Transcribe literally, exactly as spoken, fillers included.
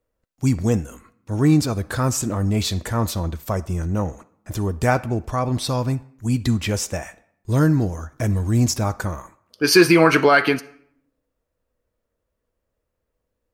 We win them. Marines are the constant our nation counts on to fight the unknown. And through adaptable problem solving, we do just that. Learn more at marines dot com. This is the Orange and Black Inside.